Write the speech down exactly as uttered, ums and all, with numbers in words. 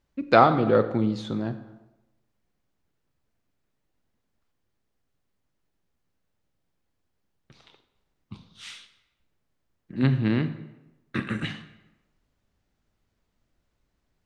Não tá melhor com isso, né? Uhum.